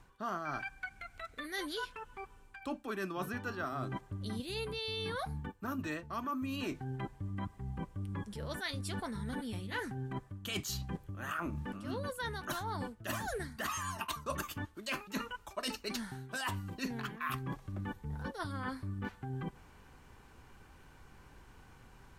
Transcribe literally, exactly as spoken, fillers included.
はあ。何？トッポ入れるの忘れたじゃん。入れねえよ。なんで？甘み。餃子にチョコの甘みはいらん。ケチ。うん。餃子の皮を食うな。これでちょ。やだ。